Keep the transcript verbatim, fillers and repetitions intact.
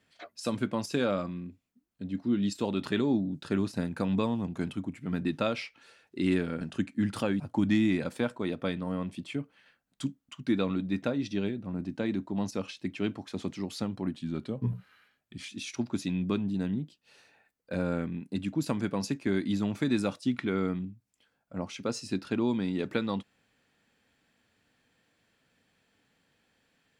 Ça me fait penser à, mmh, du coup, l'histoire de Trello où Trello, c'est un Kanban, donc un truc où tu peux mettre des tâches et heu, un truc ultra u à coder et à faire quoi, il y a pas énormément de features. Tout tout est dans le détail, je dirais, dans le détail de comment c'est architecturé pour que ça soit toujours simple pour l'utilisateur Mmh. et je je trouve que c'est une bonne dynamique. Hem et du coup, ça me fait penser qu'ils ont fait des articles, hem, alors je sais pas si c'est Trello, mais il y a plein d'entre